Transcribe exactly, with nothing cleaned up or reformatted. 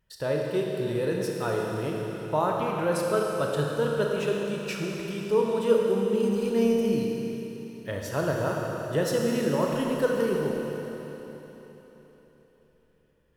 Style के clearance आईल में party dress पर पचहत्तर प्रतिशत की छूट की तो मुझे उम्मीद ही नहीं थी। ऐसा लगा जैसे मेरी लॉटरी निकल गई हो।